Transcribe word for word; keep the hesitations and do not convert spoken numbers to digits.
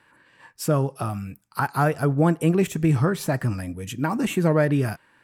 So um, I, I want English to be her second language. Now that she's already a,